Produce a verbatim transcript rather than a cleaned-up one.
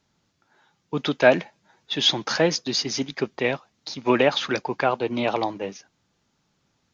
Au total, ce sont treize de ces hélicoptères qui volèrent sous la cocarde néerlandaise.